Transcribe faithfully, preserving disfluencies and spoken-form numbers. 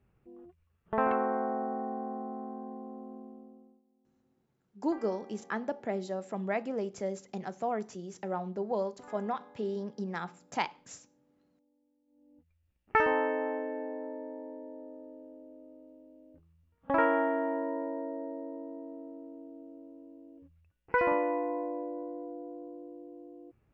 Google is under pressure from regulators and authorities around the world for not paying enough tax.